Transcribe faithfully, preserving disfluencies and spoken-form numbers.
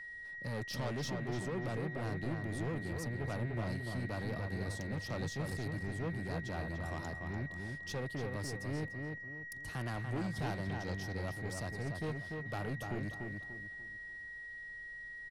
چالش بزرگ برای برندهای بزرگه، مثل اینکه برای نایکی، برای آدیداس و اینا چالش خیلی بزرگی در جریان خواهد بود، چرا که به واسطه تنوعی که الان ایجاد شده و فرصت‌هایی که برای تولید